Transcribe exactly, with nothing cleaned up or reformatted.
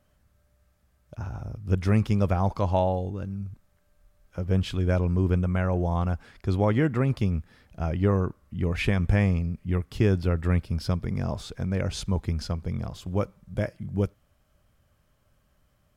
uh, the drinking of alcohol, and eventually that'll move into marijuana. Because while you're drinking uh, your your champagne, your kids are drinking something else, and they are smoking something else. What that what